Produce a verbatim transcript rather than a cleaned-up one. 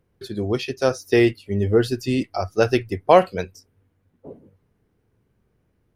to the Wichita State University Athletic Department.